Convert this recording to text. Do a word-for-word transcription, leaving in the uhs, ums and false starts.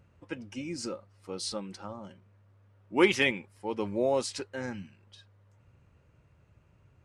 up at Giza for some time, waiting for the wars to end.